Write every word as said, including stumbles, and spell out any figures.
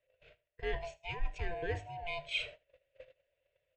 Как сделать алмазный меч?